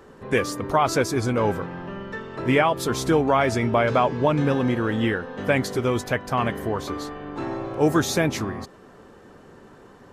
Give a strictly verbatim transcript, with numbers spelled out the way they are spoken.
This, the process isn't over. The Alps are still rising by about one millimeter a year, thanks to those tectonic forces. Over centuries,